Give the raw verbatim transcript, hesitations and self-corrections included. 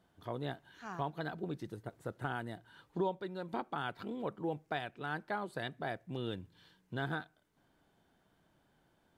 เขาเนี่ยพร้อมคณะผู้มีจิตศรัทธาเนี่ยรวมเป็นเงินผ้าป่าทั้งหมดรวมแปดล้านเก้าแสนแปดหมื่นนะฮะ